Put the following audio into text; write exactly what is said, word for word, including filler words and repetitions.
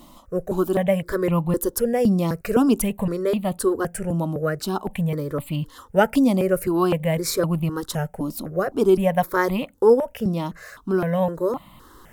Ũkũhũthĩra ndagĩka mĩrongo ĩtatũ na inya kilomita ikũmi na ithatũ gaturumo mũgwanja ũkinya Nairobi. Wakinya Nairobi woye ngari cia gũthiĩ Machakos. Wambĩrĩria thabarĩ ũgũkinya Mlolongo